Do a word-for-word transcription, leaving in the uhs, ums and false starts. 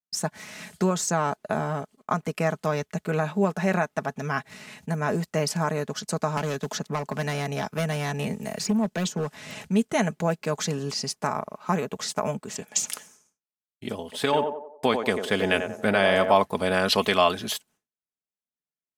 Tuossa äh, Antti kertoi, että kyllä huolta herättävät nämä, nämä yhteisharjoitukset, sotaharjoitukset Valko-Venäjän ja Venäjän. Niin Simo Pesu, miten poikkeuksellisista harjoituksista on kysymys? Joo, se on poikkeuksellinen Venäjän ja Valko-Venäjän sotilaallisista